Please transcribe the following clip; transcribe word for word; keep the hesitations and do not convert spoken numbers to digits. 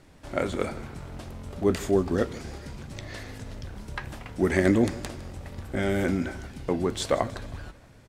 Has a wood foregrip, wood handle, and a wood stock.